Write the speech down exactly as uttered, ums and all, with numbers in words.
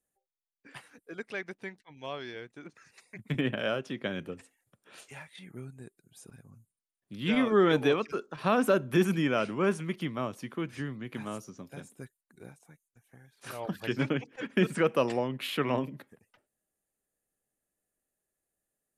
It looked like the thing from Mario. Yeah, it actually kind of does. He actually ruined it. I'm still one. You no, ruined it. What the? How is that Disneyland? Where's Mickey Mouse? You could drew Mickey that's, Mouse or something. That's the. That's like the Ferris. No, okay, no, he's got the long shlong.